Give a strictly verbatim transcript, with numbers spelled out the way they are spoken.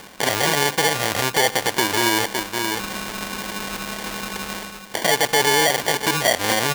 อย่างนั้นมันก็ยังเห็นทำตัวปกติดีใครจะไปรู้ล่ะต้องคิดแบบนั้น